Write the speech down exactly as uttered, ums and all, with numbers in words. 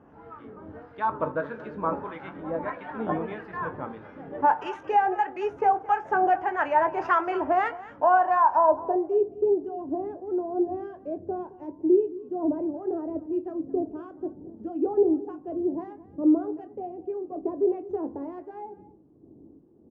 क्या प्रदर्शन किस मांग को लेकर किया गया, कितनी यूनियंस इसमें शामिल है? हाँ, इसके अंदर बीस से ऊपर संगठन हरियाणा के शामिल हैं और संदीप सिंह जो है उन्होंने एक एथलीट जो हमारी होनहार एथलीट है उसके साथ जो यौन हिंसा करी है, हम मांग करते हैं कि उनको कैबिनेट से हटाया जाए।